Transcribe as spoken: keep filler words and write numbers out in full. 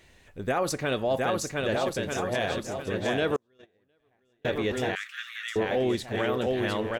That was the kind of offense. That was the kind of offense they had. We're never really heavy attack. We're always ground and pound.